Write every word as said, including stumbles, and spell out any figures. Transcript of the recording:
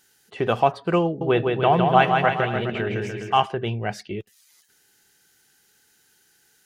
to the hospital with, with non-life-threatening injuries after being rescued.